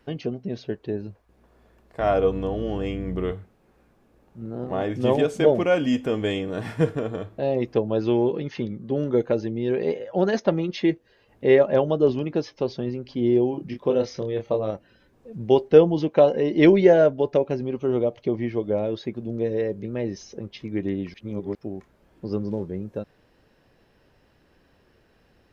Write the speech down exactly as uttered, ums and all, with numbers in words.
Eu não tenho certeza. Cara, eu não lembro. Não, Mas devia não, ser bom, por ali também, né? é, então, mas o, enfim, Dunga, Casemiro, é, honestamente, é, é uma das únicas situações em que eu, de coração, ia falar, botamos o, Ca- eu ia botar o Casemiro pra jogar porque eu vi jogar, eu sei que o Dunga é bem mais antigo, ele jogou, tipo, nos anos noventa.